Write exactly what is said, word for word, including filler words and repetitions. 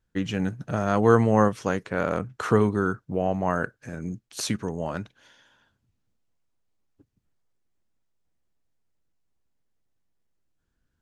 region. Uh, we're more of like a Kroger, Walmart, and Super One.